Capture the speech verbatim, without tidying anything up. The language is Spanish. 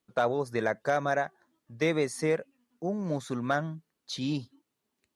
El portavoz de la Cámara debe ser un musulmán chií.